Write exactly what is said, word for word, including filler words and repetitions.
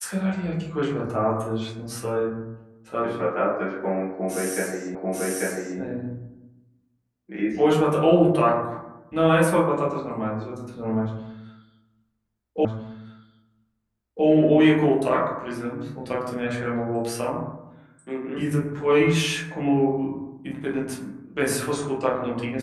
Se calhar ia aqui com as batatas, não sei, As sabes? batatas com com bacon e com bacon e Sim. Ou as isso. bata ou o taco. Não, é só as batatas normais, as batatas normais. Ou ou ou ia com o taco, por exemplo, o taco também acho que era uma boa opção. Uhum. E depois, como independente bem, se fosse com o taco não tinha.